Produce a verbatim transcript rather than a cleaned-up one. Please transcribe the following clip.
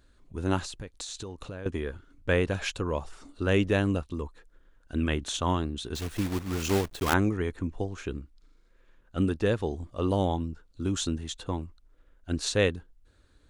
with an aspect still cloudier, bade Ashtaroth lay down that look, and made signs as if he would resort to angrier compulsion. And the devil, alarmed, loosened his tongue, and said,